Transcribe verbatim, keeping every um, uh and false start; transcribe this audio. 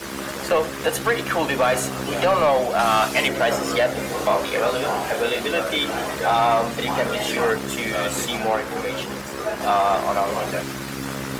So that's a pretty cool device. We don't know uh, any prices yet about the availability, um, but you can be sure to see more information uh, on our website.